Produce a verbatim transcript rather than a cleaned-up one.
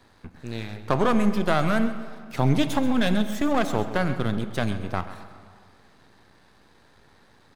네. 더불어민주당은 경제청문회는 수용할 수 없다는 그런 입장입니다.